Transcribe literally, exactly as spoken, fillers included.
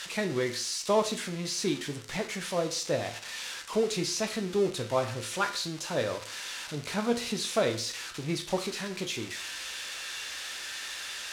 Kenwigg started from his seat with a petrified stare, caught his second daughter by her flaxen tail, and covered his face with his pocket handkerchief.